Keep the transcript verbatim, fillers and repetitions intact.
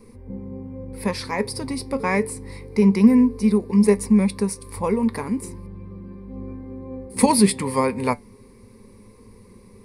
Verschreibst du dich bereits den Dingen, die du umsetzen möchtest, voll und ganz? Vorsicht, du Waldenlappen!